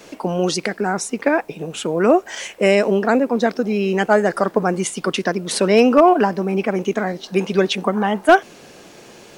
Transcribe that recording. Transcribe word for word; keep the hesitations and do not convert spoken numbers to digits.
con musica classica e non solo, eh, un grande concerto di Natale dal Corpo Bandistico Città di Bussolengo la domenica ventitré, ventidue alle cinque e mezza.